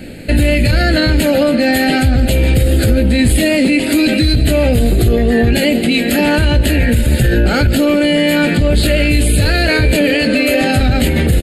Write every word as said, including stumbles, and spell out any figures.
बेगाना हो गया खुद से ही खुद को खोने की खातिर आंखों ने आंखों से